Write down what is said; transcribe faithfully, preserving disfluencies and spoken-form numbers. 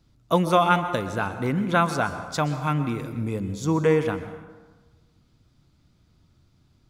Ông Gioan Tẩy Giả đến rao giảng trong hoang địa miền Giu-đê rằng: